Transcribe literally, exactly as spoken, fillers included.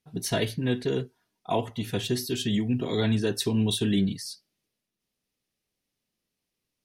bezeichnete auch die faschistische Jugendorganisation Mussolinis.